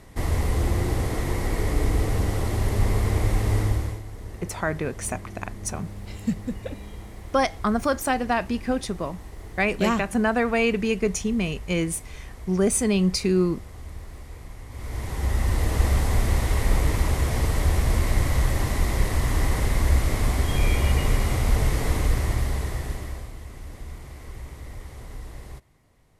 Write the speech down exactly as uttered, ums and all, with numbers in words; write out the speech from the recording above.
It's hard to accept that, so. But on the flip side of that, be coachable, right? Like yeah. that's another way to be a good teammate, is listening to